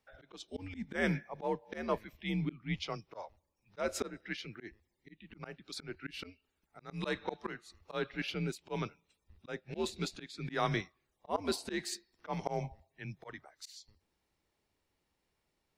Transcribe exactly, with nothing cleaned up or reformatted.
because only then about ten or fifteen will reach on top. That's our attrition rate, eighty to ninety percent attrition. And unlike corporates, our attrition is permanent. Like most mistakes in the army, our mistakes come home in body bags.